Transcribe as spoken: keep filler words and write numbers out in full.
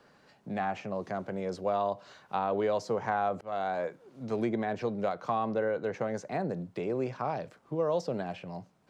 national company as well. Uh, we also have uh, the League of Man Children dot com that are, they're showing us, and the Daily Hive, who are also national.